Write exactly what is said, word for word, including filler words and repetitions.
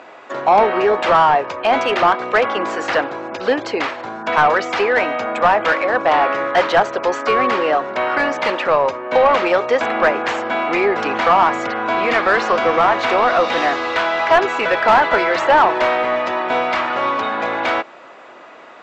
all-wheel drive, anti-lock braking system, Bluetooth, power steering, driver airbag, adjustable steering wheel, cruise control, four-wheel disc brakes, rear defrost, universal garage door opener. Come see the car for yourself.